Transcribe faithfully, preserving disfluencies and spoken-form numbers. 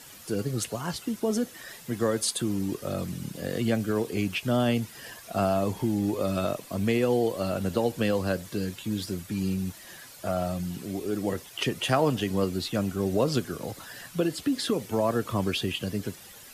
I think it was last week, was it? In regards to um, a young girl, age nine, uh, who uh, a male, uh, an adult male, had uh, accused of being um, or ch- challenging whether this young girl was a girl. But it speaks to a broader conversation, I think, that